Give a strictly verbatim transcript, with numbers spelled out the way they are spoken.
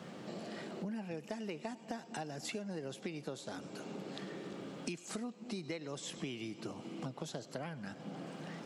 una realtà legata all'azione dello Spirito Santo. I frutti dello Spirito, una cosa strana.